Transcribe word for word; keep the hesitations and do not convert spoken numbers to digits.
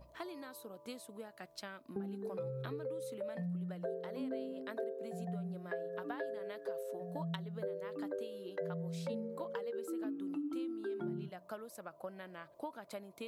hali n'a sɔrɔ te suguya ka ca Mali kɔnɔ. Amadou Sulemani Kulibali ale yɛrɛ ye entreprise dɔ ɲɛmaa ye. A b'a yira na k'a fɔ ko ale bɛna n'a ka te ye ka bɔ Chine, ko ale bɛ se ka doni te min ye Mali la kalo saba kɔnɔna na ko ka ca ni te